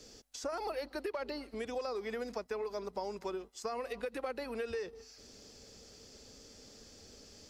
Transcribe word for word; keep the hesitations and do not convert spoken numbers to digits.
श्रावण एक गतिबाटै मृगोला रोगीले पनि पत्यावट गर्न पाउनु पर्यो। श्रावण एक गतिबाटै उनीहरूले